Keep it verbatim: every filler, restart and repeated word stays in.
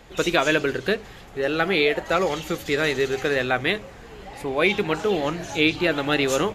இப்போதைக்கு அவைலபிள் இருக்குது. இது எல்லாமே எடுத்தாலும் ஒன் ஃபிஃப்டி தான் இது இருக்கிறது எல்லாமே. ஸோ ஒயிட்டு மட்டும் ஒன் எயிட்டி அந்த மாதிரி வரும்.